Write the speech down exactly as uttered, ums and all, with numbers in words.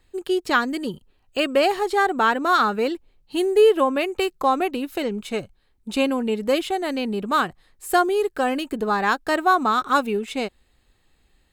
કી ચાંદની એ બે હજાર બારમાં આવેલ હિન્દી રોમેન્ટિક કોમેડી ફિલ્મ છે જેનું નિર્દેશન અને નિર્માણ સમીર કર્ણિક દ્વારા કરવામાં આવ્યું છે.